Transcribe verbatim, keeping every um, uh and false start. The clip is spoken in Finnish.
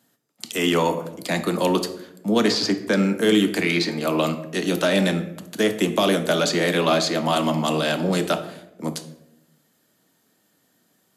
ei ole ikään kuin ollut muodissa sitten öljykriisin, jolloin, jota ennen tehtiin paljon tällaisia erilaisia maailmanmalleja ja muita, mutta